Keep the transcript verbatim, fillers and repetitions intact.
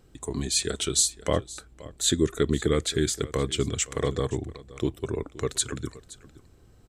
Comisia acest pact. Sigur că migrația este pe agenda și pe radarul tuturor părților din